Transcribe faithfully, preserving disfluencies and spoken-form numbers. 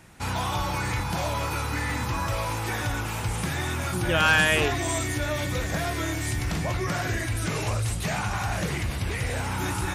Yikes.